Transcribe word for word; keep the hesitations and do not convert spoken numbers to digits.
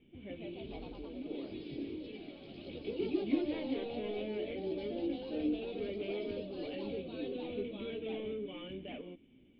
You have a